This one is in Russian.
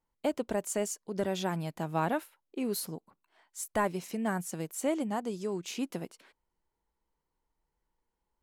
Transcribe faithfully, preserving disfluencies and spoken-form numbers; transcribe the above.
Это процесс удорожания товаров и услуг. Ставя финансовые цели, надо ее учитывать.